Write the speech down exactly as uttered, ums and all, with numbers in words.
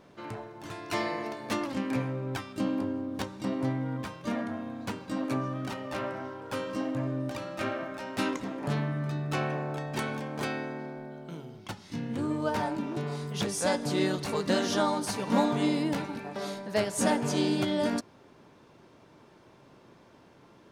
Je sature trop de gens sur mon mur, versatile.